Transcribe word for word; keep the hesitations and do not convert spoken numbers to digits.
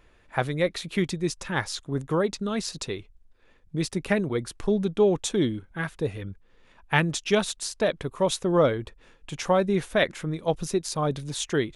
Having executed this task with great nicety, Mister Kenwigs pulled the door to after him, and just stepped across the road to try the effect from the opposite side of the street.